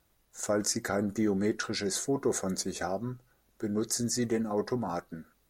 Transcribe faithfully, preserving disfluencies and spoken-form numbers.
Falls Sie kein biometrisches Foto von sich haben, benutzen Sie den Automaten.